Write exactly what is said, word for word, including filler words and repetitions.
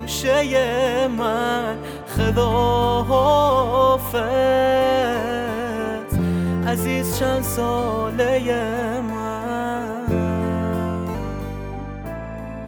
شيمان خلافت عزیز چند ساله من